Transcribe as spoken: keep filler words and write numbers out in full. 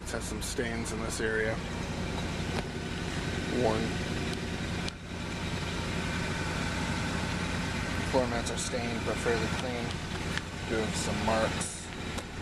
It has some stains in this area. Worn. Floor mats are stained but fairly clean. Do have some marks.